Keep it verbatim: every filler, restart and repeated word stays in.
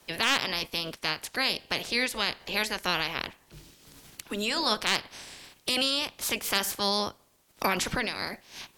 that, and I think that's great. But here's what here's the thought I had. When you look at any successful entrepreneur,